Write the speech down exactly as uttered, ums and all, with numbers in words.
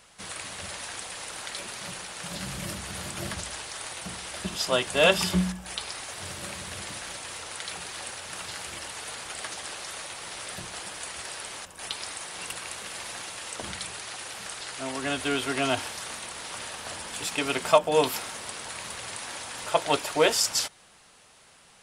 Just like this. And what we're going to do is we're going to just give it a couple of couple of twists.